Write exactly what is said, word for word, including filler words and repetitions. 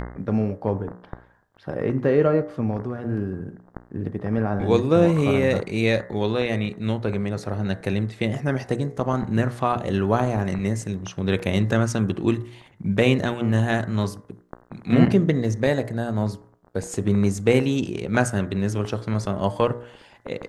قدامه مقابل. فانت ايه رأيك في موضوع ال- اللي بيتعمل على النت والله مؤخرا هي ده؟ هي والله يعني نقطة جميلة صراحة انك اتكلمت فيها. احنا محتاجين طبعا نرفع الوعي عن الناس اللي مش مدركة. يعني انت مثلا بتقول باين اوي انها نصب. ممكن امم. بالنسبة لك انها نصب، بس بالنسبة لي مثلا، بالنسبة لشخص مثلا اخر،